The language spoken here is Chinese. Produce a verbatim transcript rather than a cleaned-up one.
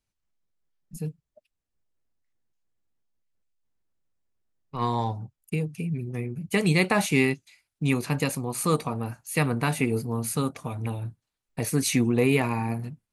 是哦，OK OK，明白明白。这样你在大学，你有参加什么社团吗？厦门大学有什么社团啊？还是球类啊？